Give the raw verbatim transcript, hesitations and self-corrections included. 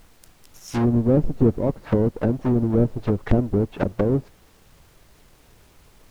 The University of Oxford and the University of Cambridge are both